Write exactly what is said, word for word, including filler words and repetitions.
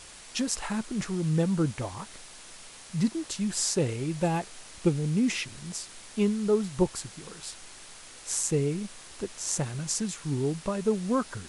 just happened to remember, Doc, didn't you say that the Venusians, in those books of yours, say that Sanus is ruled by the workers